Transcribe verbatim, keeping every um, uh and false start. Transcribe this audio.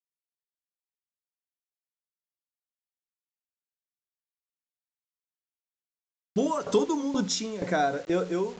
Pô, todo mundo tinha, cara. Eu, eu